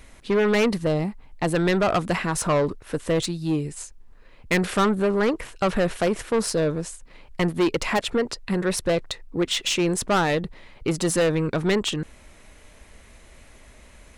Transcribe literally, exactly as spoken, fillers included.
He remained there as a member of the household for thirty years, and from the length of her faithful service and the attachment and respect which she inspired is deserving of mention.